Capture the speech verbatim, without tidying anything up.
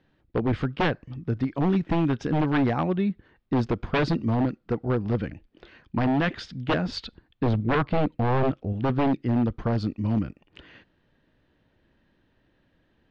But we forget that the only thing that's in the reality is the present moment that we're living. My next guest is working on living in the present moment.